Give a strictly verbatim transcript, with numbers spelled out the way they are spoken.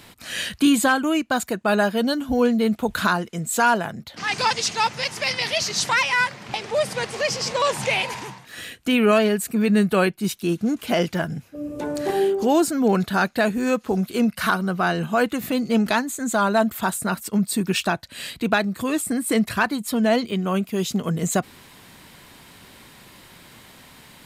Die Saarlouis-Basketballerinnen holen den Pokal ins Saarland. Mein Gott, ich glaube, jetzt werden wir richtig feiern. Im Bus wird es richtig losgehen. Die Royals gewinnen deutlich gegen Keltern. Rosenmontag, der Höhepunkt im Karneval. Heute finden im ganzen Saarland Fastnachtsumzüge statt. Die beiden größten sind traditionell in Neunkirchen und in Saarbrücken.